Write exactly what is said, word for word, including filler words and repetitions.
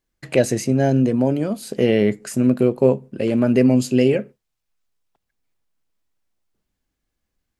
que asesinan demonios, eh, si no me equivoco, la llaman Demon Slayer.